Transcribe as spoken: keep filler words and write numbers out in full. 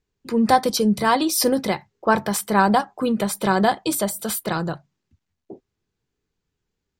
Le puntate centrali sono tre: Quarta Strada, Quinta Strada e Sesta Strada.